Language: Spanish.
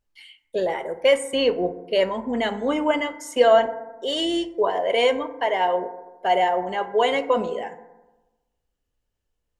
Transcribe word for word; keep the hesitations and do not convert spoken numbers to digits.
Claro que sí, busquemos una muy buena opción y cuadremos para, para una buena comida.